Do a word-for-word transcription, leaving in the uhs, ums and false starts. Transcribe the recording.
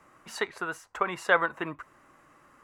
twenty-sixth to the twenty-seventh in